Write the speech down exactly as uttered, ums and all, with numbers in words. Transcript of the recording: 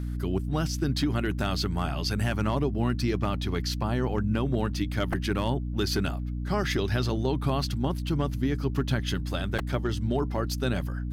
Go with less than two hundred thousand miles and have an auto warranty about to expire or no warranty coverage at all? Listen up. CarShield has a low-cost month-to-month vehicle protection plan that covers more parts than ever.